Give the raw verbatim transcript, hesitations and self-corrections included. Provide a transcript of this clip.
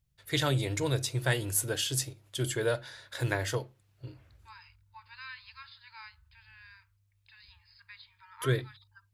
非常严重的侵犯隐私的事情，就觉得很难受。嗯，对，我觉得一个是这个就是就是隐私被侵犯了，二一对个是